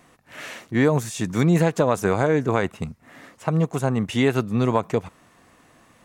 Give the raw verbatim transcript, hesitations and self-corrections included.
유영수 씨, 눈이 살짝 왔어요. 화요일도 화이팅. 삼육구사 님, 비에서 눈으로 바뀌어